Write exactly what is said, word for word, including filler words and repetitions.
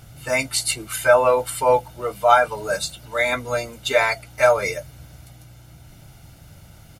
thanks to fellow folk revivalist Rambling Jack Elliott.